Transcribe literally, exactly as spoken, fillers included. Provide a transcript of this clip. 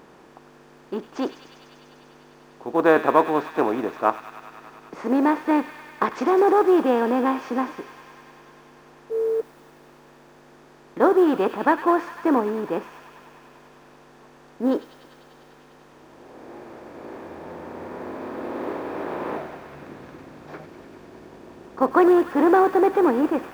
いち、ここでタバコを吸ってもいいですか？すみません、あちらのロビーでお願いします。ロビーでタバコを吸ってもいいです。に、ここに車を止めてもいいですか？